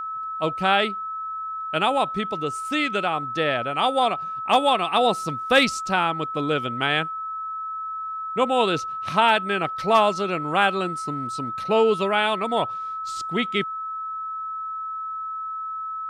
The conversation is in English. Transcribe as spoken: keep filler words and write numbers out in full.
okay? And I want people to see that I'm dead. And I want to, I want to, I want some FaceTime with the living, man. No more of this hiding in a closet and rattling some, some clothes around. No more squeaky